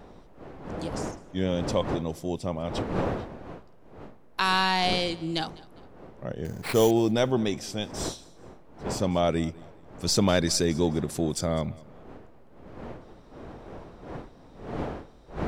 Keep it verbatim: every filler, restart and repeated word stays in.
Yes. You ain't talking to no full-time entrepreneurs? I, no. All right, yeah. So it will never make sense for somebody, for somebody to say, go get a full-time